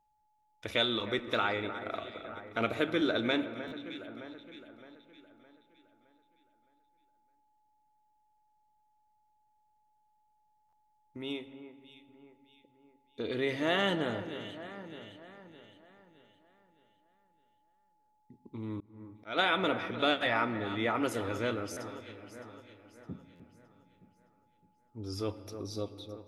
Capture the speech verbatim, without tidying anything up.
تخيل لو بيت العيانين. انا بحب الالمان. مين؟ ريهانة. مم. لا يا عم انا بحبها يا عم، اللي هي عامله زي الغزاله بس. بالظبط بالظبط.